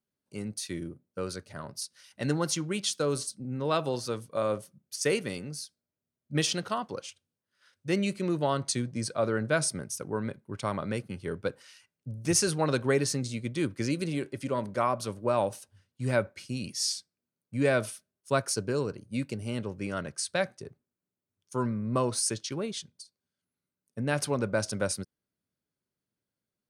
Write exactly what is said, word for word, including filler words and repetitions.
into those accounts. And then once you reach those levels of, of savings, mission accomplished. Then you can move on to these other investments that we're, we're talking about making here. But this is one of the greatest things you could do, because even if you, if you don't have gobs of wealth, you have peace. You have flexibility. You can handle the unexpected for most situations. And that's one of the best investments.